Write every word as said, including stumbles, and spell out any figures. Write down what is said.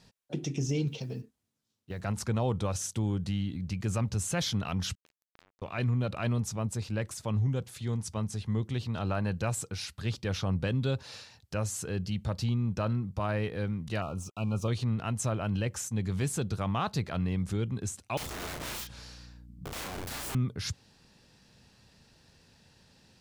bitte gesehen, Kevin? Ja, ganz genau, dass du die, die gesamte Session ansprichst. So hunderteinundzwanzig Lecks von hundertvierundzwanzig möglichen, alleine das spricht ja schon Bände, dass äh, die Partien dann bei ähm, ja, einer solchen Anzahl an Lecks eine gewisse Dramatik annehmen würden, ist auch